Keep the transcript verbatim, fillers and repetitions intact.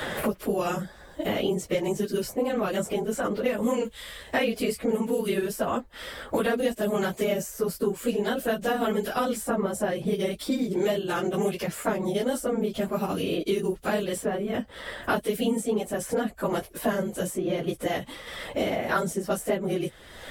fått på eh, inspelningsutrustningen var ganska intressant. Och det, hon är ju tysk men hon bor i U S A. Och där berättar hon att det är så stor skillnad för att där har de inte alls samma så här, hierarki mellan de olika genrerna som vi kanske har i Europa eller i Sverige. Att det finns inget så här snack om att fantasy är lite, eh, anses vara sämre.